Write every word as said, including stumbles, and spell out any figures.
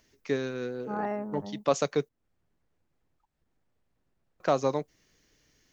euh, Ouais, donc ouais. il passe à côté de Casa. Donc